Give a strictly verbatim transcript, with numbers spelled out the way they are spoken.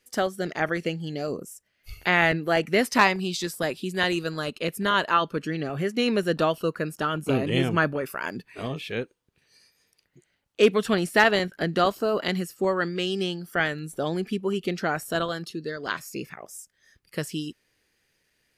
tells them everything he knows. And like this time he's just like, he's not even like, it's not Al Padrino. His name is Adolfo Constanza, oh, and damn. He's my boyfriend. Oh shit. April twenty-seventh, Adolfo and his four remaining friends, the only people he can trust, settle into their last safe house because he